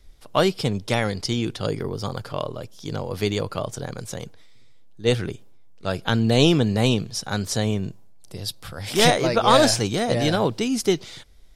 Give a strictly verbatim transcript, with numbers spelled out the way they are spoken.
I can guarantee you Tiger was on a call, like, you know, a video call to them and saying, literally, like, and naming names and saying, this prick. Yeah, like, but yeah, honestly, yeah, yeah, you know, these did.